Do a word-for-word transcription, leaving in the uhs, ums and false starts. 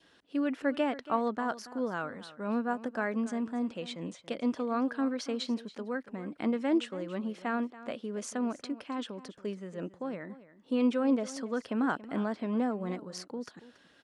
He would forget all about school hours, roam about the gardens and plantations, get into long conversations with the workmen, and eventually, when he found that he was somewhat too casual to please his employer, he enjoined us to look him up and let him know when it was school time.